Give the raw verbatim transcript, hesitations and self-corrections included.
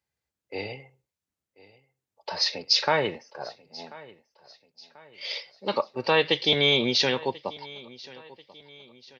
ええ確かに近いですからね。なんか具体的に印象に残ったパターンってありますか？